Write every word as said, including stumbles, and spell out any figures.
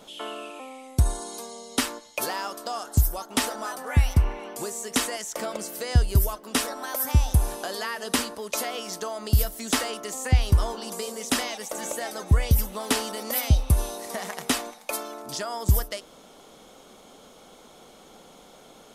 Loud thoughts, welcome to my brain. With success comes failure, welcome to my pain. A lot of people changed on me, a few stayed the same. Only business matters to celebrate, you gon' need a name. Jones, what they